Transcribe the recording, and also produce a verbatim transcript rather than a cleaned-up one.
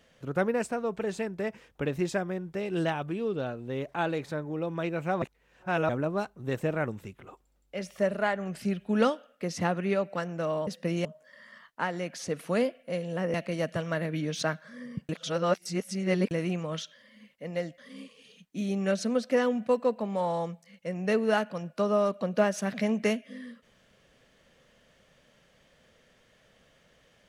Pero también ha estado presente precisamente la viuda de Alex Angulo, Mayra Zabal, a la que hablaba de cerrar un ciclo. Es cerrar un círculo que se abrió cuando despedía Alex se fue, en la de aquella tan maravillosa y le dimos en el y nos hemos quedado un poco como en deuda con todo, con toda esa gente.